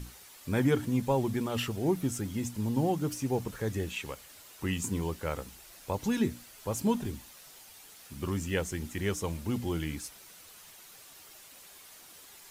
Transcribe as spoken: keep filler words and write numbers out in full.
«На верхней палубе нашего офиса есть много всего подходящего», — пояснила Карен. «Поплыли? Посмотрим?» Друзья с интересом выплыли из